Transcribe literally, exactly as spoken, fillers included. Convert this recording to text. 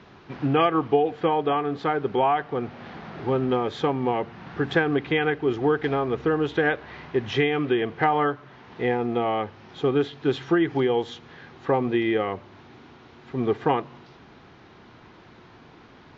nut or bolt fell down inside the block when when uh, some uh, pretend mechanic was working on the thermostat. It jammed the impeller, and uh, so this this free wheels from the uh, from the front.